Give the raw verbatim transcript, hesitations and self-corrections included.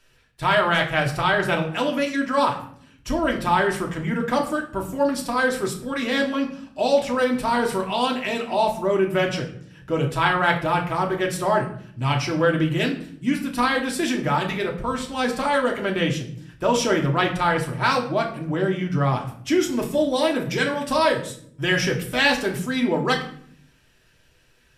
Tire Rack has tires that'll elevate your drive. Touring tires for commuter comfort, performance tires for sporty handling, all-terrain tires for on- and off-road adventure. Go to Tire Rack dot com to get started. Not sure where to begin? Use the Tire Decision Guide to get a personalized tire recommendation. They'll show you the right tires for how, what, and where you drive. Choose from the full line of General tires. They're shipped fast and free to a rec...